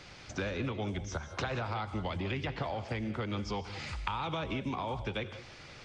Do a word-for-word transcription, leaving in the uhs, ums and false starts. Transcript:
Erinnerung gibt es da Kleiderhaken, wo alle ihre Jacke aufhängen können und so. Aber eben auch direkt